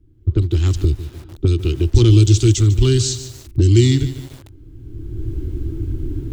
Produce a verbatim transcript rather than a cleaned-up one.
them to have to, the, the, they put a legislature in place, they lead,